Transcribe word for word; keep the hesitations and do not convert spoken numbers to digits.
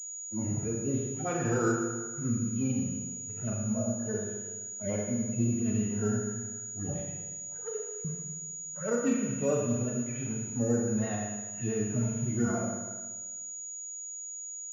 This cut her from the beginning to become mother. I think taking her way. I don't think the judge is like, you should have smarter than that to come figure out